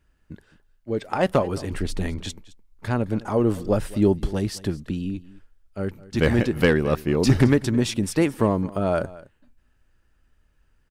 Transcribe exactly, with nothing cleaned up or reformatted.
which I thought was interesting, just kind of an out of left field place to be, or to very, commit to, very left field to commit to Michigan State from. Uh,